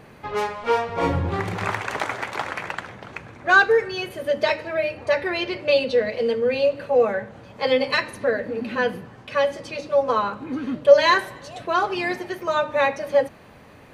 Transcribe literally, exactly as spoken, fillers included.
Robert Meese is a decorated major in the Marine Corps and an expert in constitutional law. The last twelve years of his law practice has